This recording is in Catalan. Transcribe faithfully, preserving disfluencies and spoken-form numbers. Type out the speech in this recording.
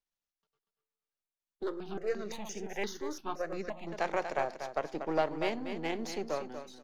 La majoria dels seus ingressos va venir de pintar retrats, particularment nens i dones.